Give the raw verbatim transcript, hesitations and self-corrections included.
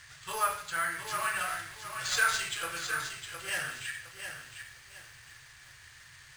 pull up the target, join up, assess each other, assess each other,